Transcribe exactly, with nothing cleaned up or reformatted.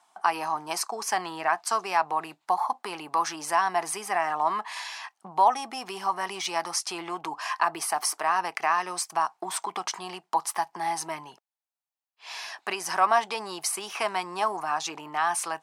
a jeho neskúsení radcovia boli pochopili Boží zámer s Izraelom, boli by vyhoveli žiadosti ľudu, aby sa v správe kráľovstva uskutočnili podstatné zmeny. Pri zhromaždení v Sýcheme neuvážili následky